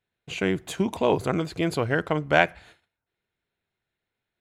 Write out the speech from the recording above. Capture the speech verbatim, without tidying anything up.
Shave too close under the skin so hair comes back.